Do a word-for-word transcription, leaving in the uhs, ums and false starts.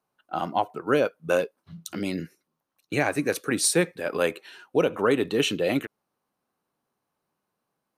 um, off the rip. But I mean, yeah, I think that's pretty sick that like what a great addition to Anchor.